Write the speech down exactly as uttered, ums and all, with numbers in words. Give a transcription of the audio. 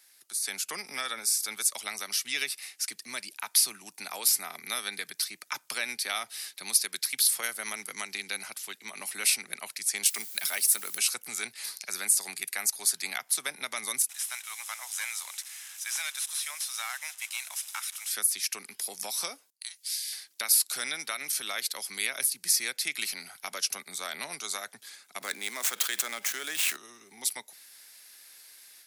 bis zehn Stunden, ne, dann ist, dann wird es auch langsam schwierig. Es gibt immer die absoluten Ausnahmen, ne, wenn der Betrieb abbrennt, ja, dann muss der Betriebsfeuerwehrmann, wenn man den dann hat, wohl immer noch löschen, wenn auch die zehn Stunden erreicht sind oder überschritten sind. Also wenn es darum geht, ganz große Dinge abzuwenden, aber ansonsten ist dann irgendwann auch Sense. Und es ist in der Diskussion zu sagen, wir gehen auf achtundvierzig Stunden pro Woche. Das können dann vielleicht auch mehr als die bisher täglichen Arbeitsstunden sein, ne? Und da sagen Arbeitnehmervertreter natürlich, äh, muss man gucken.